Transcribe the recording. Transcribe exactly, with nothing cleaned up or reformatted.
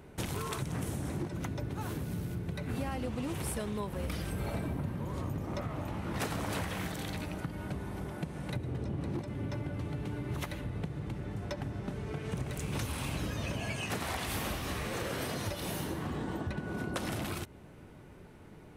Я люблю все новое.